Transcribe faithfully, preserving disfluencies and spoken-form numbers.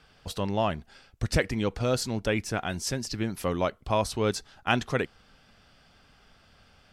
online, protecting your personal data and sensitive info like passwords and credit